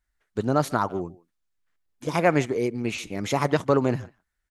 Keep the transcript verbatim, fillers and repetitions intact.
بان انا اصنع جون. دي حاجه مش ب... مش يعني مش اي حد ياخد باله منها.